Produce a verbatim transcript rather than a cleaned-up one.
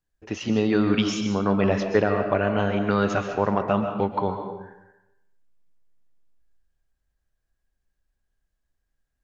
Este sí me dio durísimo, no me la esperaba para nada y no de esa forma tampoco.